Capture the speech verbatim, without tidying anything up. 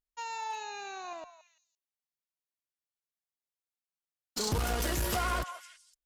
The world is